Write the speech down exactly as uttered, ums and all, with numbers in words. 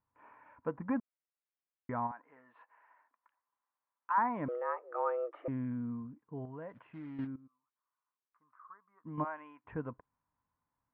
But the good thing on is I am not going to let you contribute money to the